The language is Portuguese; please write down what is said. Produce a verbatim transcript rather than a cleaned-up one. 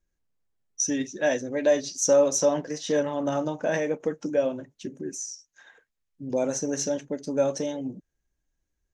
Sim, sim. É, isso é verdade. Só, só um Cristiano Ronaldo não carrega Portugal, né? Tipo isso. Embora a seleção de Portugal tenha um